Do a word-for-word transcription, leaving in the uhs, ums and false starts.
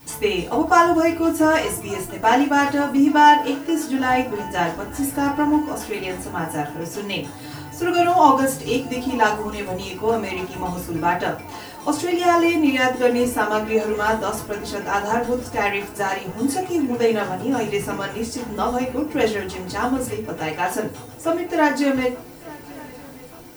अब पालो भएको छ एसबीएस नेपालीबाट बिहीबार एकतीस जुलाई दुई हजार पच्चीस का प्रमुख अस्ट्रेलियन समाचारहरू सुन्ने। सुरु गरौं अगस्त एक देखि लागू हुने भनिएको अमेरिकी महसुलबाट। अस्ट्रेलियाले निर्यात गर्ने सामग्रीहरूमा दस प्रतिशत आधारभूत ट्यारिफ जारी हुन्छ कि हुँदैन भनी अहिलेसम्म निश्चित नभएको ट्रेजरर जिम चामर्सले बताएका छन्। संयुक्त राज्य